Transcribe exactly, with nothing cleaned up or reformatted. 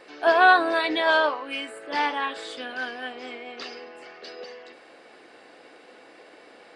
All I know is that I should.